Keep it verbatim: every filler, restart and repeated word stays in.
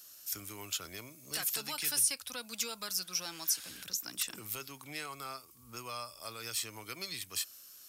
tym wyłączeniem. No tak, wtedy, to była kiedy... kwestia, która budziła bardzo dużo emocji, panie prezydencie. Według mnie ona była, ale ja się mogę mylić, bo się